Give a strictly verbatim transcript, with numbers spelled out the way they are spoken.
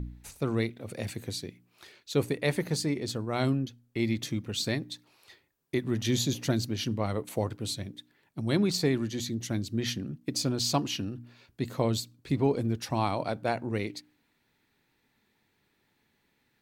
the rate of efficacy. So if the efficacy is around eighty-two percent, it reduces transmission by about forty percent. And when we say reducing transmission, it's an assumption because people in the trial at that rate